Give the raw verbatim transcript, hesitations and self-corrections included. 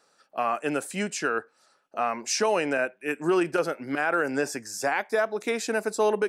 uh, in the future, um, showing that it really doesn't matter in this exact application if it's a little bit